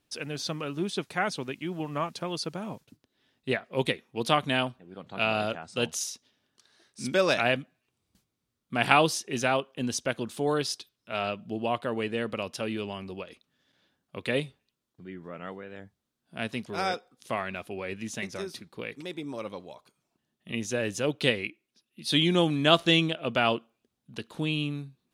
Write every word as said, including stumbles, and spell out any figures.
and there's some elusive castle that you will not tell us about. Yeah, okay. We'll talk now. Yeah, we don't talk about uh, the castle. Let's spill it. I, my house is out in the Speckled Forest. Uh, we'll walk our way there, but I'll tell you along the way. Okay? Can we run our way there? I think we're uh, far enough away. These things aren't too quick. Maybe more of a walk. And he says, okay, so you know nothing about the queen,